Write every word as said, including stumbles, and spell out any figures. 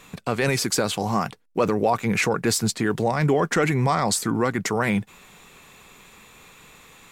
of any successful hunt, whether walking a short distance to your blind or trudging miles through rugged terrain.